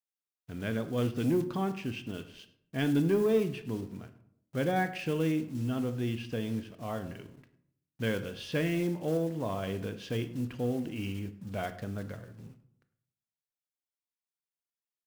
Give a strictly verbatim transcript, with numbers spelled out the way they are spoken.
and that it was the new consciousness and the New Age movement. But actually, none of these things are new. They're the same old lie that Satan told Eve back in the garden.